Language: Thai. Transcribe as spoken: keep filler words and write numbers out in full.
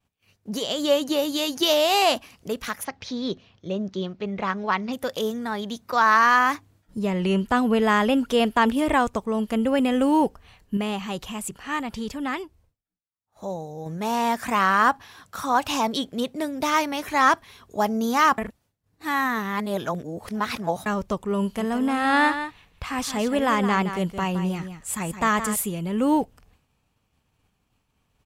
เย่เย่เย่เย่เย่ได้พักสักทีเล่นเกมเป็นรางวัลให้ตัวเองหน่อยดีกว่าอย่าลืมตั้งเวลาเล่นเกมตามที่เราตกลงกันด้วยนะลูกแม่ให้แค่สิบห้านาทีเท่านั้นโหแม่ครับขอแถมอีกนิดนึงได้ไหมครับวันนี้ฮ่าเนี่ยลงอูขึ้นมาหมเราตกลงกันแล้วนะถ้าใช้เวลานานเกินไปเนี่ยสายตาจะเสียนะลูก